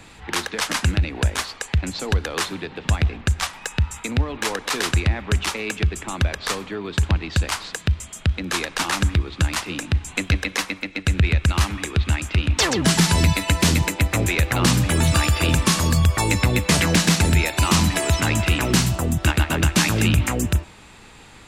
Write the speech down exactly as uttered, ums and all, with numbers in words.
It was different in many ways, and so were those who did the fighting. In World War Two, the average age of the combat soldier was twenty-six. In Vietnam, he was nineteen. In, in, in, in, in, in Vietnam, he was nineteen. In, in, in, in Vietnam, he was nineteen. In, in, in, in Vietnam, he was nineteen. nineteen.